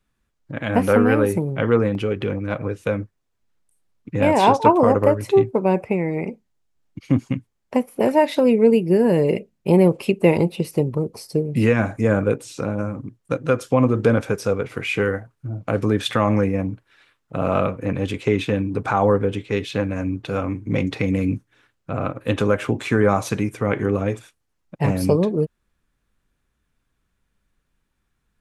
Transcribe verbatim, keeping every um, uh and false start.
And That's I really, I amazing. really enjoy doing that with them. Yeah, it's Yeah, just I, a I part love of our that too routine. for my parent. That's that's actually really good. And it'll keep their interest in books too. Yeah, yeah, that's um, that, that's one of the benefits of it for sure. Uh, I believe strongly in uh, in education, the power of education, and um, maintaining uh, intellectual curiosity throughout your life. And Absolutely.